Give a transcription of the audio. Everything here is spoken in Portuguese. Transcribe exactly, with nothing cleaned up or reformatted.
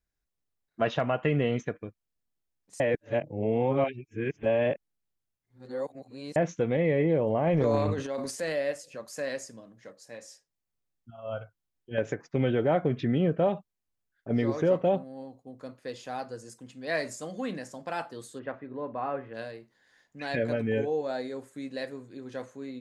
Vai chamar tendência, pô. É, um, é, Melhor algum. S também aí, online? Jogo, Ou... jogo C S, jogo C S, mano. Jogo C S. Da hora. É, você costuma jogar com o timinho e tal? Amigo Jogo, seu e jogo tal? com, com o campo fechado, às vezes com o time. É, eles são ruins, né? São prata. Eu sou, já fui global já. E na É época do maneiro. Gol, aí eu fui level, eu já fui